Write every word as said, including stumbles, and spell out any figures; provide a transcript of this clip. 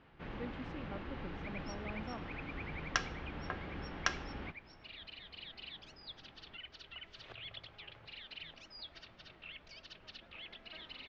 Don't you see how quickly some of our lines are?